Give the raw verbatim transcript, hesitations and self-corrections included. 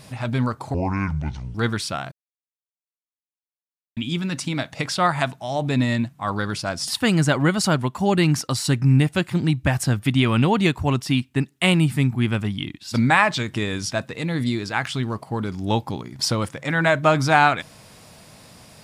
have been recorded with Riverside. And even the team at Pixar have all been in our Riverside. The thing is that Riverside recordings are significantly better video and audio quality than anything we've ever used. The magic is that the interview is actually recorded locally. So if the internet bugs out,